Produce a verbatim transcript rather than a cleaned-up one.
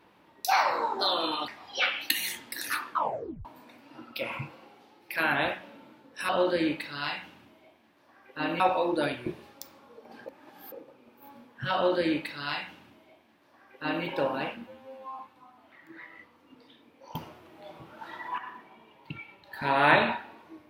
Okay. Kai, how old are you, Kai? And how old are you? How old are you, Kai? Bao nhiêu tuổi? Kai,